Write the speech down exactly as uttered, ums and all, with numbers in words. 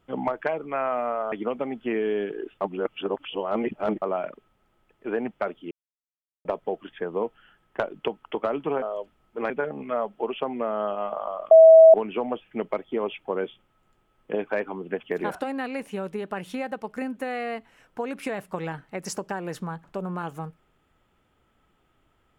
Μακάρι να γινόταν και στα ψερόφυλλο, αλλά δεν υπάρχει ανταπόκριση εδώ. Το, το καλύτερο να ήταν να μπορούσαμε να αγωνιζόμαστε στην επαρχία όσες φορές ε, θα είχαμε την ευκαιρία. Αυτό είναι αλήθεια, ότι η επαρχία ανταποκρίνεται πολύ πιο εύκολα έτσι, στο κάλεσμα των ομάδων.